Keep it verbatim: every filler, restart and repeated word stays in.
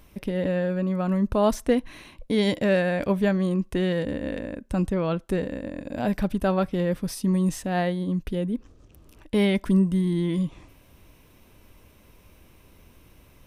che venivano imposte e eh, ovviamente eh, tante volte eh, capitava che fossimo in sei in piedi e quindi